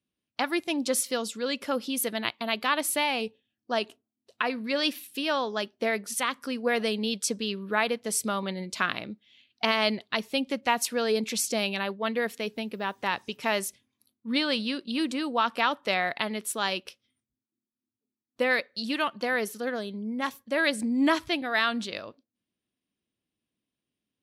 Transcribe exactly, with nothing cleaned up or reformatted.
everything just feels really cohesive. And I, and I gotta say, like, I really feel like they're exactly where they need to be right at this moment in time. And I think that that's really interesting. And I wonder if they think about that, because really you, you do walk out there and it's like, there, you don't, there is literally nothing, there is nothing around you